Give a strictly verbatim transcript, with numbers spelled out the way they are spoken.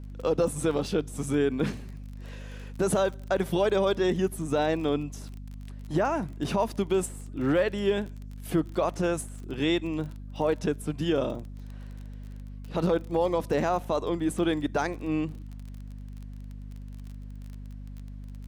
Und das ist immer schön zu sehen. Deshalb eine Freude, heute hier zu sein. Und ja, ich hoffe, du bist ready für Gottes Reden heute zu dir. Ich hatte heute Morgen auf der Herfahrt irgendwie so den Gedanken,